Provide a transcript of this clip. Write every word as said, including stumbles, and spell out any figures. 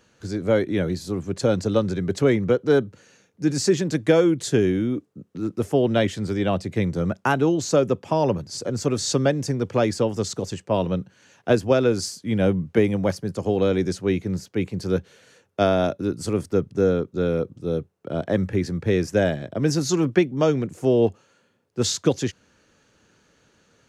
because it very, you know, he's sort of returned to London in between. But the the decision to go to the, the four nations of the United Kingdom and also the parliaments and sort of cementing the place of the Scottish Parliament, as well as, you know, being in Westminster Hall early this week and speaking to the, uh, the sort of the the the, the uh, M Ps and peers there. I mean, it's a sort of big moment for the Scottish.